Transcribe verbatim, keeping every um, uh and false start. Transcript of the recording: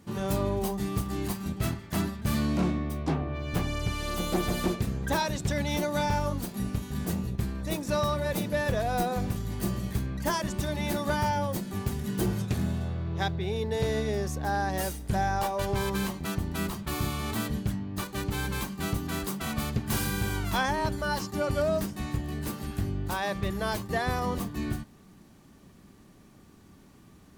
No. Tide is turning around, things are already better. Tide is turning around, happiness I have found. I have my struggles, I have been knocked down.